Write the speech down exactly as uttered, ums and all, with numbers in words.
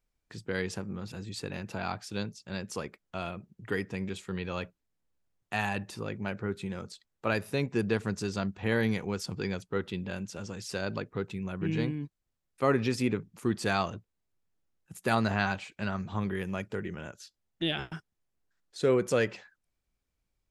because berries have the most, as you said, antioxidants, and it's like a great thing just for me to like add to like my protein oats. But I think the difference is I'm pairing it with something that's protein dense, as I said, like protein leveraging. Mm. If I were to just eat a fruit salad, it's down the hatch and I'm hungry in like thirty minutes. Yeah. So it's like,